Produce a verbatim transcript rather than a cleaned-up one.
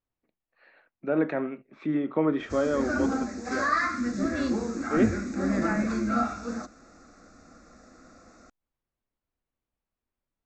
ده اللي كان فيه كوميدي شويه ومضحك وكده. ايه؟